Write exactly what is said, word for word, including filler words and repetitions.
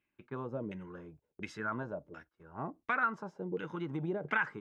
kilo za minulej, když si nám nezaplatil. Paránca sem bude chodit vybírat prachy.